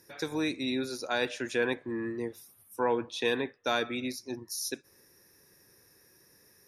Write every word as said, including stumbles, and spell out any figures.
Effectively, it uses iatrogenic nephrogenic diabetes insipidus.